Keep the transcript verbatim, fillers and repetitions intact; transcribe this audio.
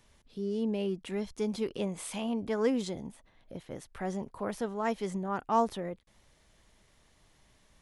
He may drift into insane delusions if his present course of life is not altered.